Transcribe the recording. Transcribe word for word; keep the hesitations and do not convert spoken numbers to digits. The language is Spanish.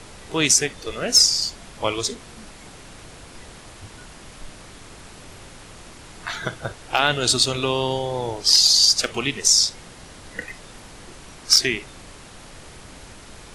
Codisecto, ¿no es? O algo así. Ah, no, esos son los chapulines. Sí.